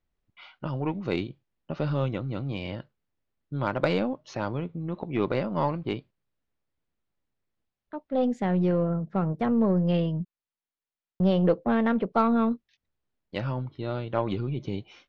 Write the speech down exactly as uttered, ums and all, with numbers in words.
Nó hông có đúng vị, nó phải hơi nhẫn nhẫn nhẹ, nhưng mà nó béo, xào với nước cốt dừa béo ngon lắm chị. Ốc len xào dừa phần trăm mười ngàn, ngàn được, ơ, năm chục con hông? Dạ hông chị ơi, đâu dữ vậy chị,